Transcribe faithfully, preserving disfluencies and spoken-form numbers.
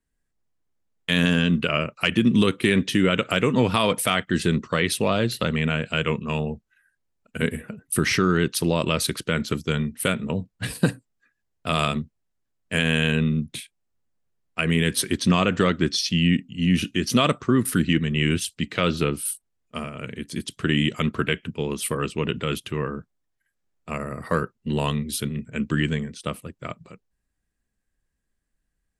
And uh, I didn't look into, I don't, I don't know how it factors in price wise. I mean, I, I don't know. I, for sure, it's a lot less expensive than fentanyl. um, and I mean, it's it's not a drug that's usually, it's not approved for human use because of uh, it's it's pretty unpredictable as far as what it does to our our heart, lungs, and and breathing and stuff like that. But